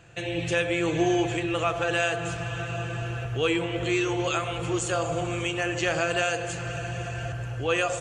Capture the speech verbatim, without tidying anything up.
ينتبهوا في الغفلات وينقذوا أنفسهم من الجهالات ويخ